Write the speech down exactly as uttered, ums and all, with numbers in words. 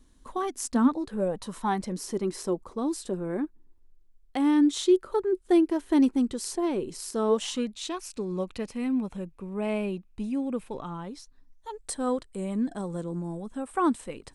quite startled her to find him sitting so close to her, and she couldn't think of anything to say, so she just looked at him with her great, beautiful eyes and toed in a little more with her front feet.